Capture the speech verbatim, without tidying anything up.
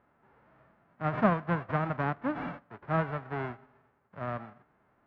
Uh, so does John the Baptist, because of the um,